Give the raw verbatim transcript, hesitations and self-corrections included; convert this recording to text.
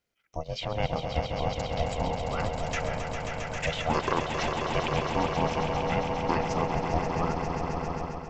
Positionnez-vous